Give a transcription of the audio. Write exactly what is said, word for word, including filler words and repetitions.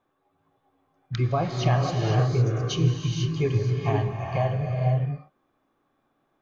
The Vice Chancellor is the Chief Executive and Academic